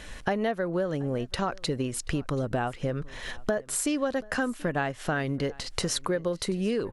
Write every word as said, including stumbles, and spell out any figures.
I never willingly talk to these people about him, but see what a comfort I find it to scribble to you.